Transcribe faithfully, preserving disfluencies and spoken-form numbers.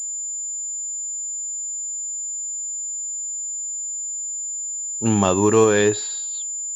Maduro es